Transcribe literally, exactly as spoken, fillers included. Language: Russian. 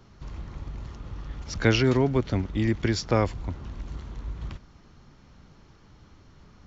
скажи роботом или приставку